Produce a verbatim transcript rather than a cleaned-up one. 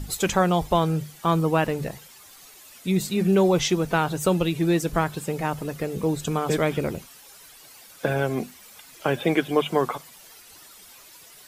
to turn up on, on the wedding day. You, you've no issue with that as somebody who is a practicing Catholic and goes to Mass it, regularly? Um, I think it's much more